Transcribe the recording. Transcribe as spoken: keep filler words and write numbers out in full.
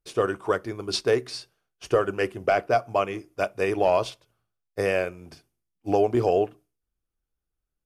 started correcting the mistakes, started making back that money that they lost, and lo and behold,